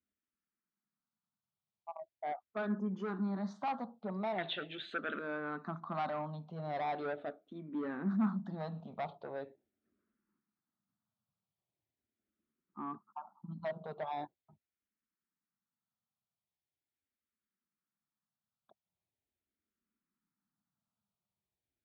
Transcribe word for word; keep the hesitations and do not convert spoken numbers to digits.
Eh, Quanti giorni restate più o meno? Cioè, giusto per eh, calcolare un itinerario fattibile, altrimenti parto per... Ah, mi tanto tempo.